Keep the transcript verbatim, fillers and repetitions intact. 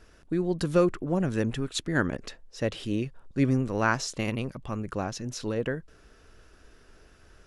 "We will devote one of them to experiment," said he, leaving the last standing upon the glass insulator.